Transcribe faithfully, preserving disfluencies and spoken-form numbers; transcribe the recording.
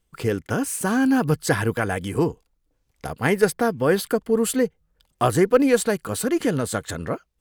खेल त साना बच्चाहरूका लागि हो। तपाईँ जस्ता वयस्क पुरुषले अझै पनि यसलाई कसरी खेल्न सक्छन् र?